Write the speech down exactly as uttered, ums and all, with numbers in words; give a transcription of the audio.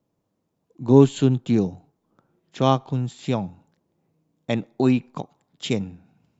Goh Soon Tioe Chua Koon Siong and Ooi Kok Chuen